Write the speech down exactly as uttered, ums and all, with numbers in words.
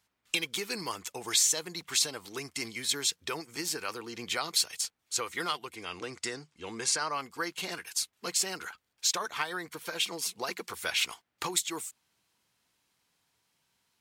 In a given month, over seventy percent of LinkedIn users don't visit other leading job sites. So if you're not looking on LinkedIn, you'll miss out on great candidates like Sandra. Start hiring professionals like a professional. Post your